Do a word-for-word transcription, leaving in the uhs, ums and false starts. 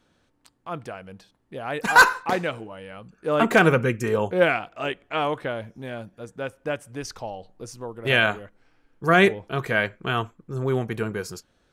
I'm Diamond. Yeah, I I, I know who I am. Like, I'm kind of a big deal. Yeah, like oh okay, yeah, that's that's that's this call. This is what we're gonna yeah. have here. Right? Cool. Okay. Well, we won't be doing business.